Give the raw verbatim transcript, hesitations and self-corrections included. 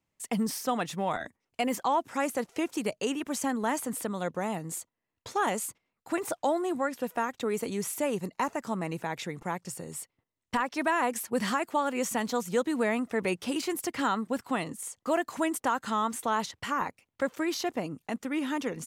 and so much more. And is all priced at fifty to eighty percent less than similar brands. Plus, Quince only works with factories that use safe and ethical manufacturing practices. Pack your bags with high-quality essentials you'll be wearing for vacations to come with Quince. Go to quince.com slash pack for free shipping and three hundred